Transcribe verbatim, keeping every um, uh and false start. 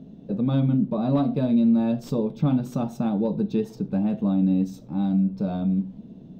at the moment, but I like going in there, sort of trying to suss out what the gist of the headline is, and um,